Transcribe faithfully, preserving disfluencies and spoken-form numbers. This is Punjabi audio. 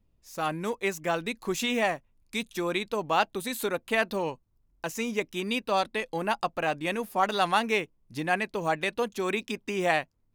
ਸਾਨੂੰ ਇਸ ਗੱਲ ਦੀ ਖੁਸ਼ੀ ਹੈ ਕਿ ਚੋਰੀ ਤੋਂ ਬਾਅਦ ਤੁਸੀਂ ਸੁਰੱਖਿਅਤ ਹੋ। ਅਸੀਂ ਯਕੀਨੀ ਤੌਰ 'ਤੇ ਉਨ੍ਹਾਂ ਅਪਰਾਧੀਆਂ ਨੂੰ ਫੜ ਲਵਾਂਗੇ ਜਿਨ੍ਹਾਂ ਨੇ ਤੁਹਾਡੇ ਤੋਂ ਚੋਰੀ ਕੀਤੀ ਹੈ।